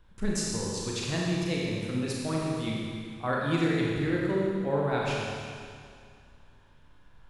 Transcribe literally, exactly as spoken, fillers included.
Principles which can be taken from this point of view are either empirical or rational.